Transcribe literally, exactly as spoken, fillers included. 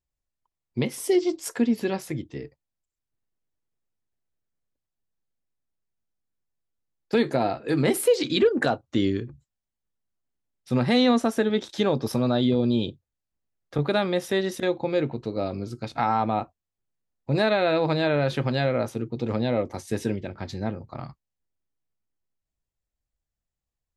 メッセージ作りづらすぎて。というか、メッセージいるんかっていう。その変容させるべき機能とその内容に、特段メッセージ性を込めることが難しい。ああ、まあ、ほにゃららをほにゃららし、ほにゃららすることでほにゃららを達成するみたいな感じになるのかな。